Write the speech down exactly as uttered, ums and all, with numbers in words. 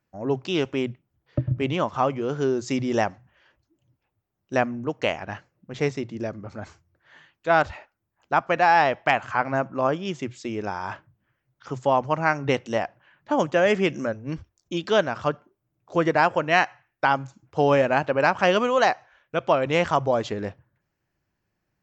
ของลูกี้ปีปีนี้ของเขาอยู่ก็คือ ซี ดี RAM แรมลูกแก่นะไม่ใช่ ซี ดี RAM แบบนั้นก็รับไปได้แปดครั้งนะครับหนึ่งร้อยยี่สิบสี่หลาคือฟอร์มค่อนข้างเด็ดแหละถ้าผมจะไม่ผิดเหมือนอีเกิลอ่ะเขาควรจะดับคนเนี้ยตามโพยอ่ะนะแต่ไปดับใครก็ไม่รู้แหละแล้วปล่อยอันนี้ให้คาวบอยเฉยเลย